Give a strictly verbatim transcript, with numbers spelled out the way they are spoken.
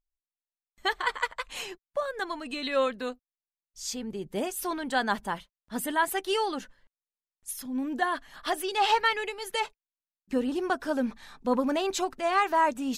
Bu anlama mı geliyordu? Şimdi de sonuncu anahtar. Hazırlansak iyi olur. Sonunda hazine hemen önümüzde. Görelim bakalım babamın en çok değer verdiği